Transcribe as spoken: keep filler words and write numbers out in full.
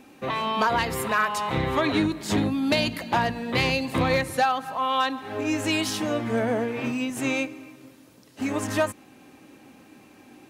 My life's not for you to make a name for yourself on. Easy, sugar, easy. He was just